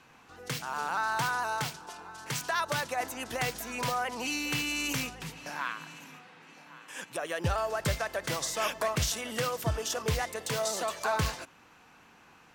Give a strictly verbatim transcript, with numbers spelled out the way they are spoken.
Ah, Starboy getting plenty money. Ah. Yeah, you know what I gotta do. Sucker, she love for me, show me how to do. Sucker.